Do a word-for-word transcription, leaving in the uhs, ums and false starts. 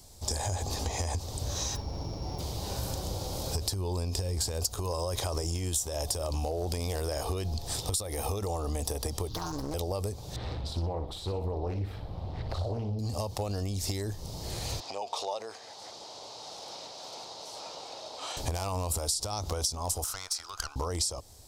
Dad, man. The tool intakes, that's cool. I like how they use that uh, molding or that hood. Looks like a hood ornament that they put down in the middle of it. Some more silver leaf. Clean up underneath here. No clutter. And I don't know if that's stock, but it's an awful fancy looking brace up.